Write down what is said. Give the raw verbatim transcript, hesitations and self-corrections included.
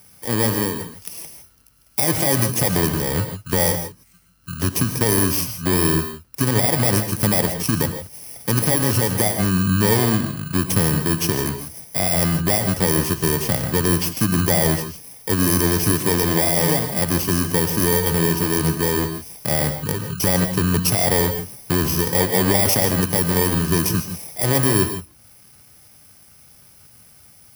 outside the tabloid law, that the two players were given a lot of money to come out of Cuba, and the Cardinals have gotten no return virtually on Latin players that they have signed, whether it's Cuban guys or the Edo was here for a little while, obviously Garcia and Areza Reynago, uh, Jonathan Machado, who is a, a washout in the Cardinal organization. I wonder